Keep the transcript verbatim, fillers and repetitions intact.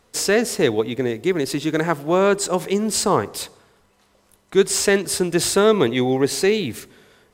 It says here what you're going to get given. It says you're going to have words of insight. Good sense and discernment you will receive.